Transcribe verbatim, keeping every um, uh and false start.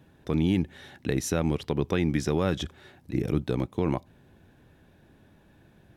الوطنيين ليس مرتبطين بزواج، ليرد ماكرون